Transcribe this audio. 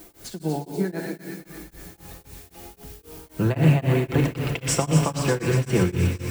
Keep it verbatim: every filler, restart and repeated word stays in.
Subok yun na. Lenny Henry played Sonny Foster in the series.